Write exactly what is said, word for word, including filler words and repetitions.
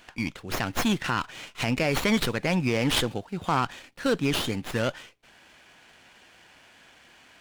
与图像季卡，涵盖三十九个单元生活绘画，特别选择